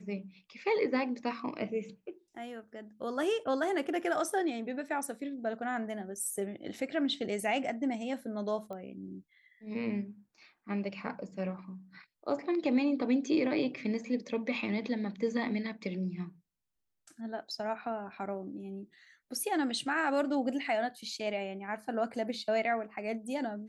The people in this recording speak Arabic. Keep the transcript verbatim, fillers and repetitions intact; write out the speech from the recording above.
ازاي كفايه الازعاج بتاعهم اساسا. ايوه بجد، والله والله انا كده كده اصلا يعني بيبقى في عصافير في البلكونه عندنا، بس الفكره مش في الازعاج قد ما هي في النظافه يعني. امم عندك حق الصراحه. اصلا كمان طب انتي ايه رايك في الناس اللي بتربي حيوانات لما بتزهق منها بترميها؟ لا بصراحه حرام يعني. بصي انا مش مع برضو وجود الحيوانات في الشارع، يعني عارفه اللي هو كلاب الشوارع والحاجات دي، انا